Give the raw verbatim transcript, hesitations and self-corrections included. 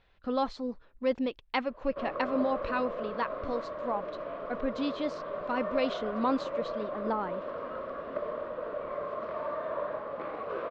Colossal, rhythmic, ever quicker, ever more powerfully that pulse throbbed, a prodigious vibration monstrously alive.